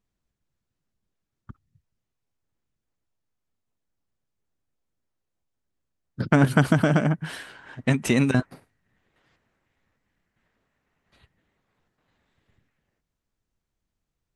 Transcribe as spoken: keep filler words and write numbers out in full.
Entienda.